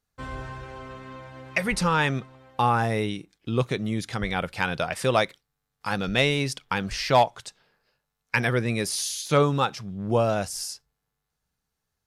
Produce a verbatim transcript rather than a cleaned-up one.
Every time I look at news coming out of Canada, I feel like I'm amazed, I'm shocked, and everything is so much worse